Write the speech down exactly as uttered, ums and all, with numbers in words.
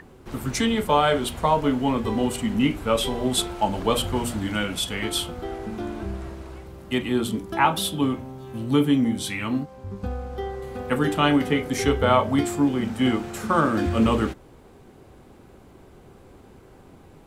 The Virginia five is probably one of the most unique vessels on the west coast of the United States. It is an absolute living museum. Every time we take the ship out, we truly do turn another